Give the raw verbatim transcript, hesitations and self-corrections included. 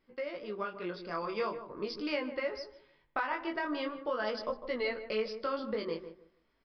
igual que los que hago yo con mis clientes, para que también podáis obtener estos beneficios.